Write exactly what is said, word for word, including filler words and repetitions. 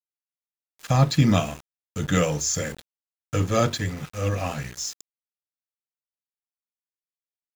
"Fatima," the girl said, averting her eyes.